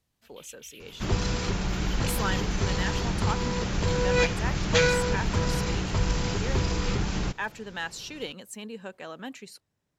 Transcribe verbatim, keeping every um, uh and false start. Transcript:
Association. The slime became a national talking point for gun rights activists after a speech. After the mass shooting at Sandy Hook Elementary School